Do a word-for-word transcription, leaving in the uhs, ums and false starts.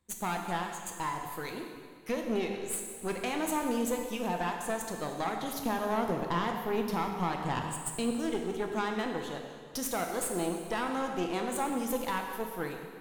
This podcast's ad-free. Good news. With Amazon Music, you have access to the largest catalog of ad-free top podcasts, included with your Prime membership. To start listening, download the Amazon Music app for free.